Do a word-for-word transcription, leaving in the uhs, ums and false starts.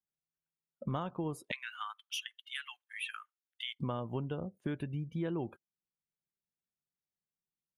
Markus Engelhardt schrieb Dialogbücher, Dietmar Wunder führte die Dialogregie.